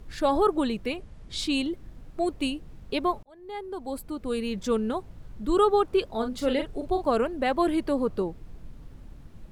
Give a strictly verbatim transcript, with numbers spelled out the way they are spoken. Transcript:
শহরগুলিতে শিল, পুঁতি এবং অন্যান্য বস্তু তৈরির জন্য দূরবর্তী অঞ্চলের উপকরণ ব্যবহৃত হতো।